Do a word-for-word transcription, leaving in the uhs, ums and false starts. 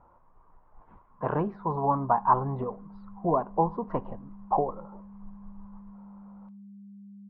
The race was won by Alan Jones, who had also taken pole.